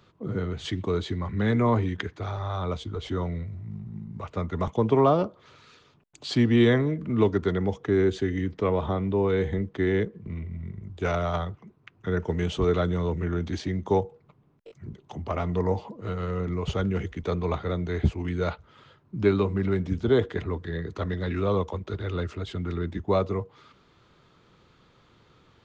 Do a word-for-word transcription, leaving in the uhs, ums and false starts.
eh, cinco décimas menos y que está la situación bastante más controlada. Si bien lo que tenemos que seguir trabajando es en que mmm, ya en el comienzo del año dos mil veinticinco, comparando los, eh, los años y quitando las grandes subidas del dos mil veintitrés, que es lo que también ha ayudado a contener la inflación del veinticuatro,